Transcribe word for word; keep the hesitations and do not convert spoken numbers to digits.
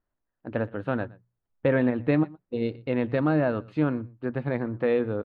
ante las personas. Pero en el tema, eh, en el tema de adopción, yo te pregunté eso,